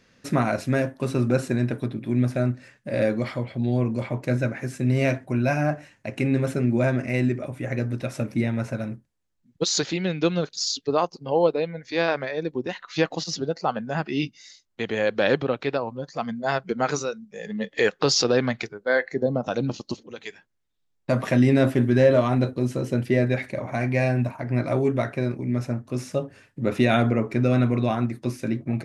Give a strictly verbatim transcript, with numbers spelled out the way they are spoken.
اسمع اسماء القصص بس اللي انت كنت بتقول مثلا آه، جحا والحمار، جحا وكذا، بحس ان هي كلها اكن مثلا جواها مقالب او في حاجات بتحصل فيها مثلا. بص، في من ضمن القصص بتاعته ان هو دايما فيها مقالب وضحك، وفيها قصص بنطلع منها بايه، ب- ب- بعبره كده، او بنطلع منها بمغزى. يعني القصه دايما كده، ده كده دايما اتعلمنا في الطفوله كده. طب خلينا في البداية، لو عندك قصة مثلا فيها ضحك أو حاجة نضحكنا الأول، بعد كده نقول مثلا قصة يبقى فيها عبرة وكده، وأنا برضو عندي قصة ليك ممكن